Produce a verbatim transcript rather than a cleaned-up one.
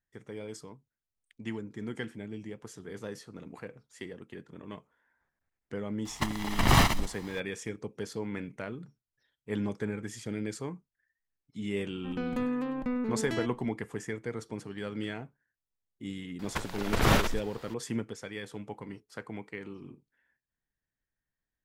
cierta idea de eso. Digo, entiendo que al final del día, pues es la decisión de la mujer, si ella lo quiere tener o no. Pero a mí sí, no sé, me daría cierto peso mental el no tener decisión en eso y el, no sé, verlo como que fue cierta responsabilidad mía y no sé, suponiendo que yo decida abortarlo, sí me pesaría eso un poco a mí. O sea, como que el,